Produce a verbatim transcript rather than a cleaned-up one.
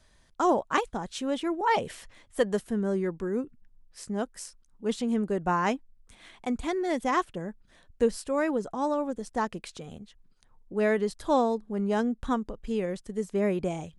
"Oh, I thought she was your wife," said the familiar brute, Snooks, wishing him goodbye. And ten minutes after, the story was all over the stock exchange, where it is told when young Pump appears to this very day.